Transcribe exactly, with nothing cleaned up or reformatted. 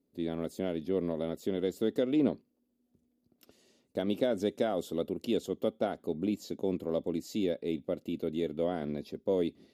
quotidiano nazionale, giorno La Nazione, il Resto del Carlino. Kamikaze e caos, la Turchia sotto attacco, blitz contro la polizia e il partito di Erdogan. C'è poi